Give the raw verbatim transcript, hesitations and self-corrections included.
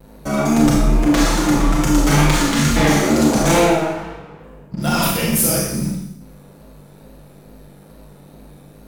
Nachdenkseiten.